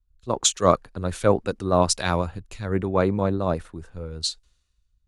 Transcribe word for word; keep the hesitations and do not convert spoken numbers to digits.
Clock struck, and I felt that the last hour had carried away my life with hers.